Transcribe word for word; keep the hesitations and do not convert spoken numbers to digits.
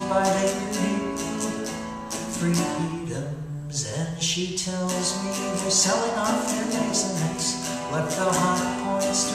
freedoms, and she tells me they're selling off their Masonites, left the hot points to